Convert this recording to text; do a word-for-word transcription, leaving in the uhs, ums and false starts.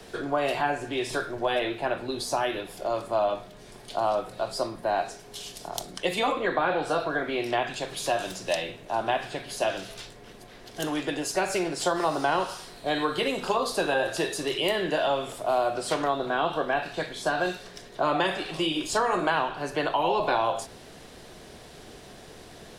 certain way, it has to be a certain way. We kind of lose sight of of, uh, of, of some of that. Um, if you open your Bibles up, we're going to be in Matthew chapter seven today. Uh, Matthew chapter seven. And we've been discussing the Sermon on the Mount, and we're getting close to the to, to the end of uh, the Sermon on the Mount. We're at Matthew chapter seven. Uh, Matthew, the Sermon on the Mount has been all about